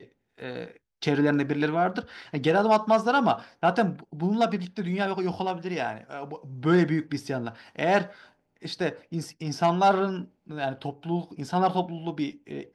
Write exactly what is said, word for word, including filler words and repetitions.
e, çevrelerinde birileri vardır. Yani geri adım atmazlar ama zaten bu- bununla birlikte dünya yok, yok olabilir yani. E, bu- Böyle büyük bir isyanla. Eğer işte ins- insanların yani topluluk insanlar topluluğu bir e,